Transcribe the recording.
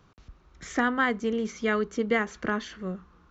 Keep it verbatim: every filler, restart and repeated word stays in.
сама делись я у тебя спрашиваю